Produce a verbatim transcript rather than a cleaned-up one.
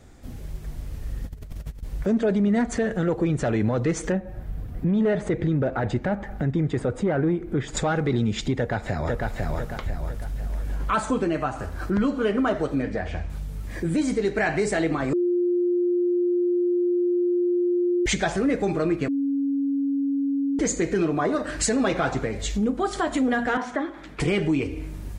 Într-o dimineață, în locuința lui modestă, Miller se plimbă agitat, în timp ce soția lui își țoarbe liniștită cafeaua. cafeaua, cafeaua, cafeaua. Ascultă, nevastă, lucrurile nu mai pot merge așa. Vizitele prea dese ale mai... Și ca să nu ne compromite pe tânărul Maior să nu mai calce pe aici. Nu poți face una ca asta? Trebuie.